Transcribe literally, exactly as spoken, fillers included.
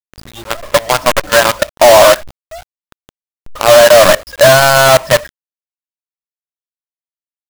see what the ones on the ground are. Alright, alright. Uh, I'll take